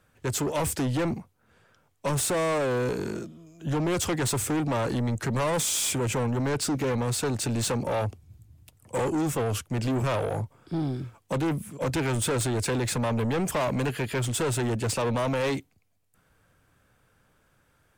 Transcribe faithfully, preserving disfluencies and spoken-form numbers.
Jeg tog ofte hjem, og så øh, jo mere tryg jeg så følte mig i min Københavns situation, jo mere tid gav jeg mig selv til ligesom at, at udforske mit liv herover. Mm. Og, det, og det resulterede sig i, at jeg talte ikke så meget om dem hjemmefra, men det resulterede sig i, at jeg slappede meget med af.